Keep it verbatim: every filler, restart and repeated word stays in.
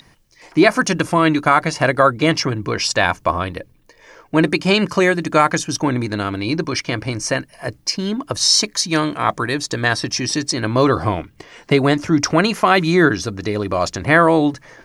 The effort to define Dukakis had a gargantuan Bush staff behind it. When it became clear that Dukakis was going to be the nominee, the Bush campaign sent a team of six young operatives to Massachusetts in a motorhome. They went through twenty-five years of the Daily Boston Herald,